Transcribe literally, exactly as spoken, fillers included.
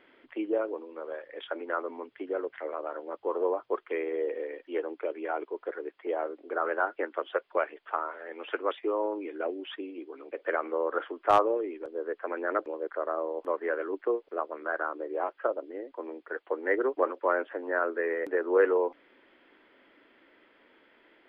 Montilla. Bueno, una vez examinado en Montilla lo trasladaron a Córdoba porque vieron que había algo que revestía gravedad y entonces pues está en observación y en la U C I y bueno, esperando resultados y desde esta mañana hemos declarado dos días de luto, la bandera media asta también con un crespón negro, bueno pues en señal de, de duelo.